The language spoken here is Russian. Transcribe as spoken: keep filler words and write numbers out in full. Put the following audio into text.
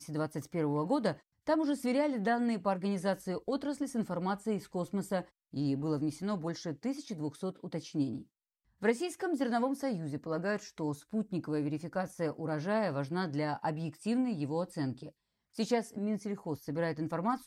две тысячи двадцать первого года там уже сверяли данные по организации отрасли с информацией из космоса, и было внесено больше тысячи двухсот уточнений. В Российском зерновом союзе полагают, что спутниковая верификация урожая важна для объективной его оценки. Сейчас Минсельхоз собирает информацию